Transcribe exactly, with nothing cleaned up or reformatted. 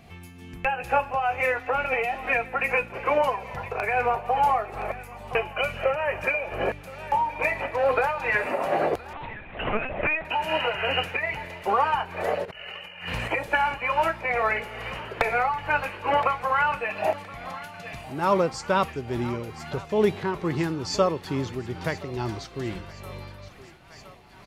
Got a couple out here in front of me. Actually, a pretty good score. I got about four. Some good size, too. All big school down here. There's a big boulder. There's a big rock. It's out of the ordinary. And they're all kind of schooled up around it. Now let's stop the video to fully comprehend the subtleties we're detecting on the screen.